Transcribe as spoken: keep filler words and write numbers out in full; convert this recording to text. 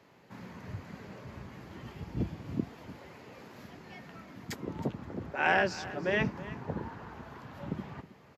bas, kami.